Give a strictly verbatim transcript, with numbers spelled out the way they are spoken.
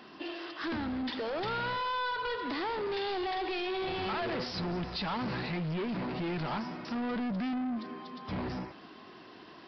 हम तो ढलने लगे। अरे सोचा है ये कि रात और दिन